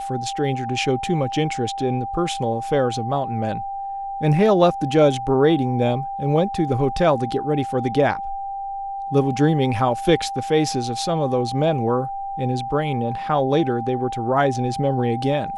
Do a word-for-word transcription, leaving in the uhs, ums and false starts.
for the stranger to show too much interest in the personal affairs of mountain men, and Hale left the judge berating them and went to the hotel to get ready for the Gap, little dreaming how fixed the faces of some of those men were in his brain and how later they were to rise in his memory again.